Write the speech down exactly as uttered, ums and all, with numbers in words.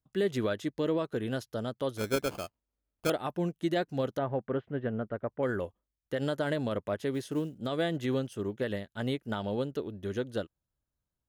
आपल्या जिवाची पर्वा करिनासतना तो जगत आसा, तर आपूण कित्याक मरतां हो प्रस्न जेन्ना ताका पडलो, तेन्ना ताणें मरपाचें विसरून नव्यान जीवन सुरू केलें आनी एक नामवंत उद्द्योजक जालो.